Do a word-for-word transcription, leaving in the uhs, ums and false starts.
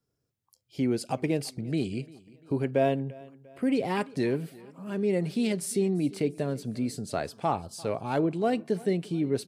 He was up against me, who had been pretty active. I mean, and he had seen me take down some decent-sized pots, so I would like to think he respected